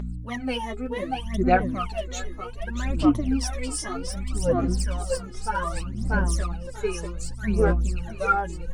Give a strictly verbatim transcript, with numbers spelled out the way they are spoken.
When they had removed to their cottage, the merchant and his three sons employed themselves in plowing and sowing the fields and working in the garden.